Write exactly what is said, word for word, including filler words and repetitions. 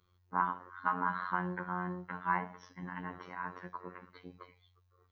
war Ramachandran bereits in einer Theatergruppe tätig.